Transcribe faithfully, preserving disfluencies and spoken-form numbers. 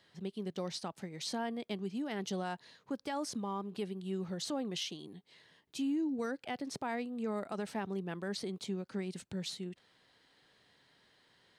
making the doorstop for your son, and with you, Angela, with Del's mom giving you her sewing machine. Do you work at inspiring your other family members into a creative pursuit?